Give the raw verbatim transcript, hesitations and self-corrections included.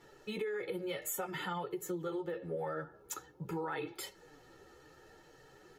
and yet somehow it's a little bit more bright.